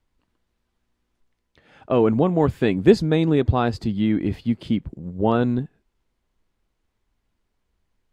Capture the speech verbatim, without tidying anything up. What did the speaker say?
Oh, and one more thing. This mainly applies to you if you keep one